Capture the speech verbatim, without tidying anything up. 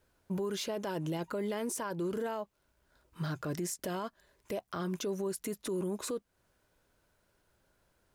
बुरश्या दादल्याकडल्यान सादूर राव. म्हाका दिसता ते आमच्यो वस्ती चोरूंक सोद